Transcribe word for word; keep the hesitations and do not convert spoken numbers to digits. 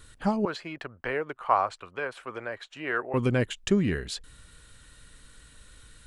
How was he to bear the cost of this for the next year or the next two years?